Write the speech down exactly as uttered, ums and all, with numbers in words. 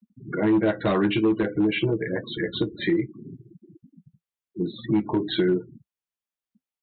going back to our original definition of x, x of t is equal to